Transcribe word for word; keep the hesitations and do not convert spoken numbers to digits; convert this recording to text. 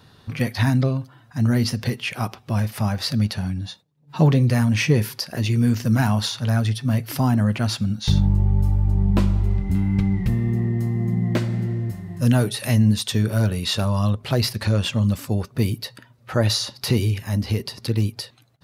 object handle and raise the pitch up by five semitones. Holding down Shift as you move the mouse allows you to make finer adjustments. The note ends too early, so I'll place the cursor on the fourth beat, press T and hit delete.